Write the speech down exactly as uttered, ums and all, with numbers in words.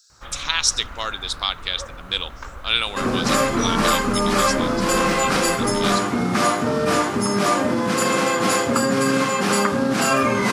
fantastic part of this podcast in the middle. I don't know where it was. I we do these things.